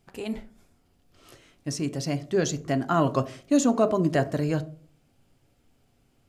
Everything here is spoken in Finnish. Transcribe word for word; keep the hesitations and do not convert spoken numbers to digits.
Ja siitä se työ sitten alkoi. Joensuun kaupunginteatteri jo